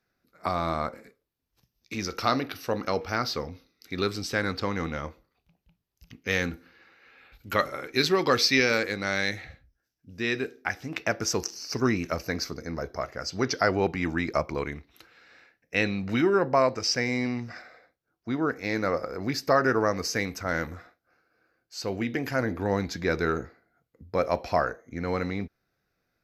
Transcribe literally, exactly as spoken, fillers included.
Uh, he's a comic from El Paso. He lives in San Antonio now. And Gar- Israel Garcia and I did, I think, episode three of Thanks for the Invite podcast, which I will be re-uploading. And we were about the same, we were in, a, we started around the same time. So we've been kind of growing together, but apart. You know what I mean?